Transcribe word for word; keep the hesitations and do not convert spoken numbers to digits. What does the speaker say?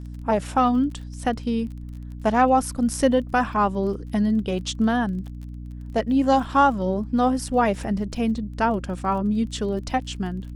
"I found," said he, "that I was considered by Harville an engaged man, that neither Harville nor his wife entertained a doubt of our mutual attachment,